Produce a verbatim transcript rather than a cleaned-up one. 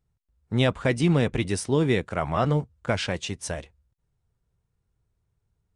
Необходимое предисловие к роману «Кошачий царь».